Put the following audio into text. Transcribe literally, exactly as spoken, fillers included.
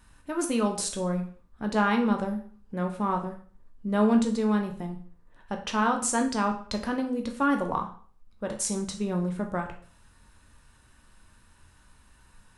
It was the old story. A dying mother, no father, no one to do anything. A child sent out to cunningly defy the law, but it seemed to be only for bread.